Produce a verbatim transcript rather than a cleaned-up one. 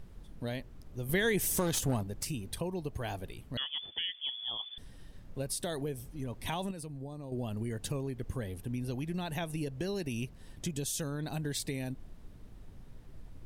right? The very first one, the T, total depravity. Right? Let's start with, you know, Calvinism one oh one. We are totally depraved. It means that we do not have the ability to discern, understand,